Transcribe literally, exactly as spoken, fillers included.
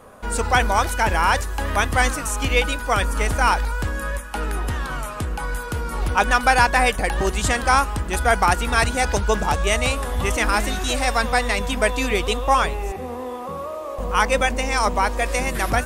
Super moms का राज one point six की rating points के साथ। अब नंबर आता है थर्ड पोजीशन का, जिस पर बाजी मारी है कुमकुम भाग्य ने, जिसे हासिल की है वन पॉइंट नाइन की बढ़ती हुई रेटिंग पॉइंट्स। आगे बढ़ते हैं और बात करते हैं नंबर